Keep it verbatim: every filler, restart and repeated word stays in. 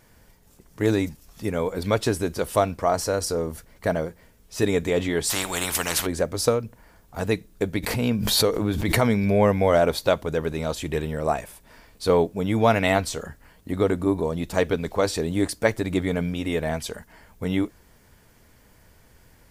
really, you know, as much as it's a fun process of kind of sitting at the edge of your seat waiting for next week's episode, I think it became so it was becoming more and more out of step with everything else you did in your life. So when you want an answer, you go to Google and you type in the question and you expect it to give you an immediate answer. When you